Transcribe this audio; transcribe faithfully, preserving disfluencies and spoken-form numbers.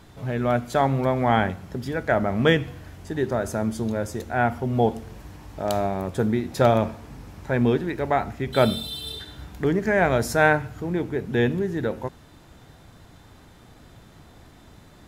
hay loa trong, loa ngoài, thậm chí là cả bảng main. Chiếc điện thoại Samsung Galaxy A không một à, chuẩn bị chờ thay mới cho vị các bạn khi cần. Đối với những khách hàng ở xa không điều kiện đến với di động có